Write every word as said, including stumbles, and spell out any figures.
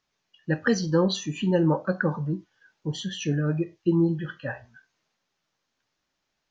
La présidence fut finalement accordée au sociologue Émile Durkheim.